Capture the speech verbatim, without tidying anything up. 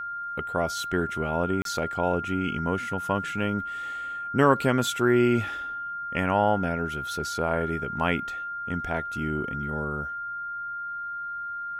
across spirituality, psychology, emotional functioning, neurochemistry, and all matters of society that might impact you and your